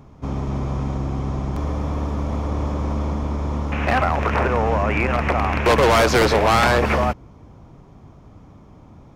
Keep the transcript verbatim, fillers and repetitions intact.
And Albertville, uh, Unit, uh, localizer is alive.